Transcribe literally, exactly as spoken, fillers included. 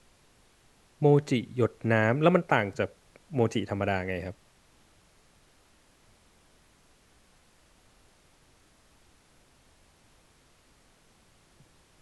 โมจิหยดน้ำแล้วมันต่างจากโมจิธรรมดาไงครับ